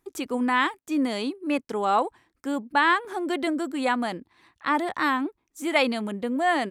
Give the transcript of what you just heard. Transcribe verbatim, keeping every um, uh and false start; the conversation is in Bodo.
मिथिगौना, दिनै मेट्र'आव गोबां होंगो दोंगो गैयामोन आरो आं जिरायनो मोनदोंमोन।